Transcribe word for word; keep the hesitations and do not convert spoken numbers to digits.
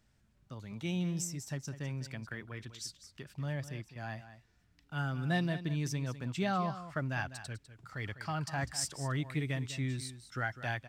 building games, these types of things. Again, great way to just get familiar with the A P I. Um, and then I've been using OpenGL from that to create a context, or you could again choose DirectX